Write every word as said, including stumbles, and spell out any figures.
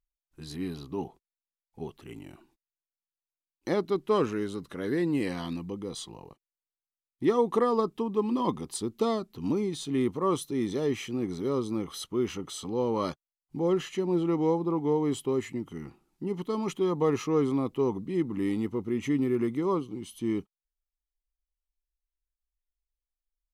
звезду утреннюю. Это тоже из Откровения Иоанна Богослова. Я украл оттуда много цитат, мыслей и просто изящных звездных вспышек слова, больше, чем из любого другого источника. Не потому, что я большой знаток Библии, не по причине религиозности,